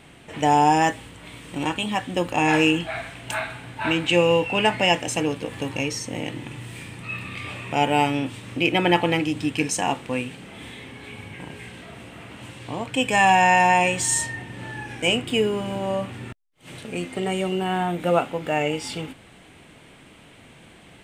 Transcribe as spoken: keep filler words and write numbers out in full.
that ang aking hotdog ay medyo kulang pa yata sa luto to, guys. Ayan. Parang hindi naman ako nanggigigil sa apoy. Okay, guys. Thank you. So, ito na yung nagawa ko, guys. Yung